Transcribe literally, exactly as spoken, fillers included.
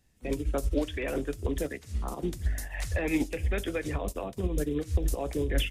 Handyverbot während des Unterrichts haben. Ähm, das wird über die Hausordnung, über die Nutzungsordnung der